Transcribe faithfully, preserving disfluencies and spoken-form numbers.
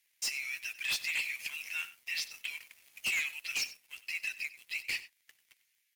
Zio eta prestigio falta ez dator gutxiagotasun kuantitatibotik.